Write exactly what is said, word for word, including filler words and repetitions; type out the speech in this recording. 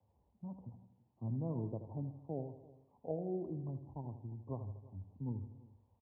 Nothing. I know that henceforth all in my path is bright and smooth.